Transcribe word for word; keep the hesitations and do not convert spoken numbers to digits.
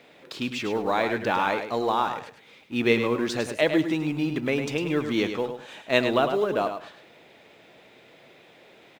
keeps your ride or die alive. eBay Motors has everything you need to maintain your vehicle and level it up